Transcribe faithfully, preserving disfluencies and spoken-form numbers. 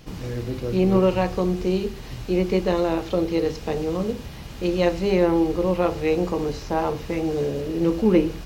Il nous le racontait, il était dans la frontière espagnole et il y avait un gros ravin comme ça, enfin une coulée.